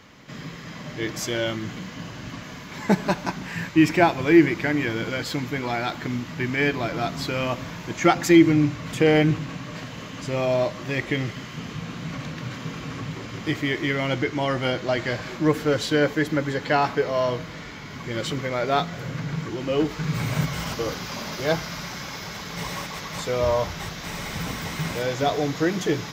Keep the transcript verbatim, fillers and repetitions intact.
It's um, you just can't believe it, can you, that there's something like that can be made like that. So the tracks even turn, so they can, if you're on a bit more of a like a rougher surface, maybe it's a carpet or you know something like that, it will move. But yeah, so there's that one printing.